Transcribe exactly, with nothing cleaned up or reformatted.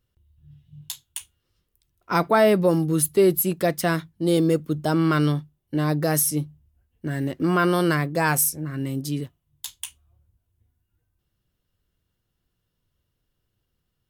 Akwa Ibom bụ steeti kacha na-emepụta mmanụ na gaasị na mmanụ na gaasị na Naịjirịa.